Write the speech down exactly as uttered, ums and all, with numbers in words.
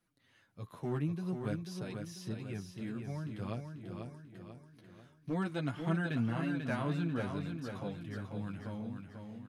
According to the website city of dearborn dot org, more than one hundred nine thousand residents call Dearborn home,